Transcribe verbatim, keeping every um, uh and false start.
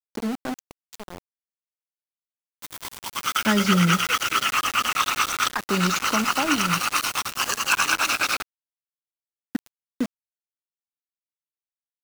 Imagina. Tem isso como sozinho.